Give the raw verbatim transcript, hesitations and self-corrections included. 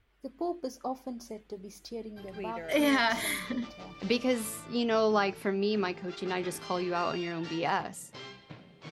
The Pope is often said to be steering the baptism. Yeah. Because, you know, like for me, my coaching, I just call you out on your own B S.